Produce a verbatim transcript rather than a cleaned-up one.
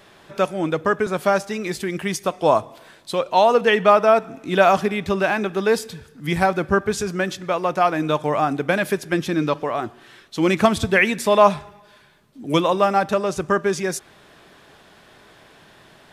The purpose of fasting is to increase taqwa. So all of the ibadat, ila akhiri, till the end of the list, we have the purposes mentioned by Allah Ta'ala in the Quran, the benefits mentioned in the Quran. So when it comes to the Eid Salah, will Allah not tell us the purpose? Yes.